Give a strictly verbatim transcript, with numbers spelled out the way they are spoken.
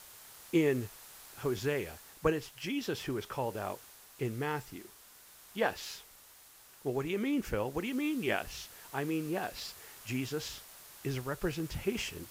in Hosea, but it's Jesus who is called out in Matthew. Yes. Well, what do you mean, Phil? What do you mean, yes? I mean, yes. Jesus is a representation